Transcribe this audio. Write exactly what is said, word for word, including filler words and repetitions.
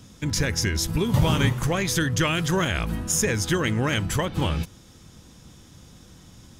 In Texas, Blue Bonnet Chrysler Dodge Ram says during Ram Truck Month,